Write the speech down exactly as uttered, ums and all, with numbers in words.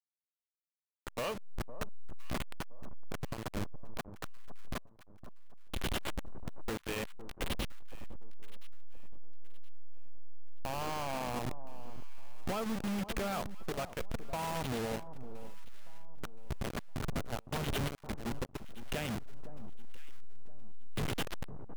Why would you need to go out to like a farm or game?